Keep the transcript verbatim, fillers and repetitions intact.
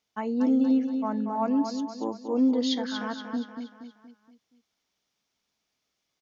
Aili von Mons, burgundische Rathen